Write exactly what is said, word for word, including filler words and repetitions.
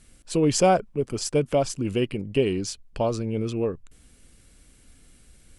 So he sat with a steadfastly vacant gaze, pausing in his work.